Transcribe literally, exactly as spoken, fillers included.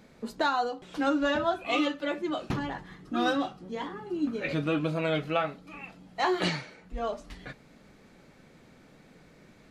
gustado. Nos vemos en el próximo. Para, nos vemos. Ya, Guille. Es que estoy pensando en el plan. Ah, Dios.